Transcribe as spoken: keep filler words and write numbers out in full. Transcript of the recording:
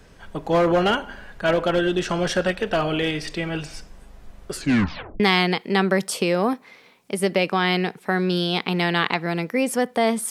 করব না। কারো কারো যদি সমস্যা থাকে তাহলে H T M L. And then number two is a big one for me. I know not everyone agrees with this,